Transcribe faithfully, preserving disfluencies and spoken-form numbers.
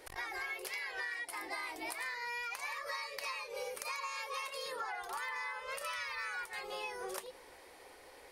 Tanahnya mah tanahnya, hewan jenis serangga di wara-wara menyerangkan bumi.